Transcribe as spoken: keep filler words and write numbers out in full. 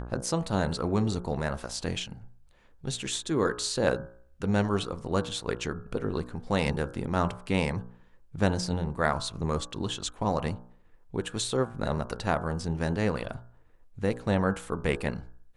had sometimes a whimsical manifestation. Mister Stewart said the members of the legislature bitterly complained of the amount of game, venison and grouse of the most delicious quality, which was served them at the taverns in Vandalia. They clamored for bacon.